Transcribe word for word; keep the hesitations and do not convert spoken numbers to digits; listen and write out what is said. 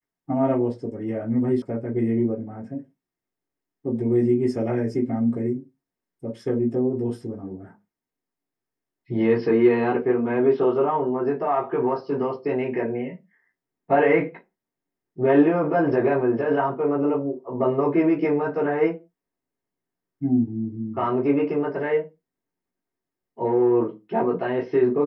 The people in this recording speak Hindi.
हमारा बॉस तो बढ़िया अनु भाई कहता था कि ये भी बदमाश है। तो दुबे जी की सलाह ऐसी काम करी, तब से अभी तो वो दोस्त बना हुआ है। ये सही है यार, फिर मैं भी सोच रहा हूँ मुझे तो आपके बॉस से दोस्ती नहीं करनी है, पर एक वैल्यूएबल जगह मिल जाए जहाँ पे मतलब बंदों की भी कीमत रहे, हम्म हम्म हम्म। काम की भी कीमत रहे। और क्या बताएं इस चीज को